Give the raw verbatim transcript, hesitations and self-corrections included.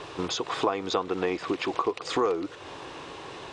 sort of flames underneath which will cook through.